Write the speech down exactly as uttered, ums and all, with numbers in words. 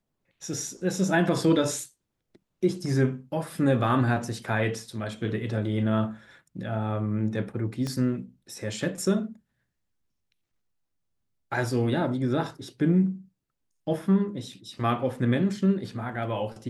Es ist, es ist einfach so, dass ich diese offene Warmherzigkeit, zum Beispiel der Italiener, ähm, der Portugiesen, sehr schätze. Also ja, wie gesagt, ich bin offen, ich, ich mag offene Menschen, ich mag aber auch die